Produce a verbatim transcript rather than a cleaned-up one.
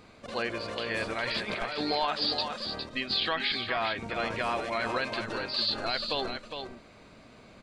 played as a kid, and I think I lost the instruction guide that I got when I rented this. I felt